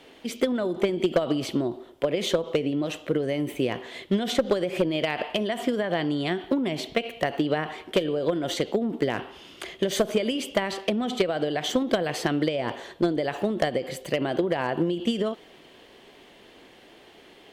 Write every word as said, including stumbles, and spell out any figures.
Existe un auténtico abismo, por eso pedimos prudencia. No se puede generar en la ciudadanía una expectativa que luego no se cumpla. Los socialistas hemos llevado el asunto a la Asamblea, donde la Junta de Extremadura ha admitido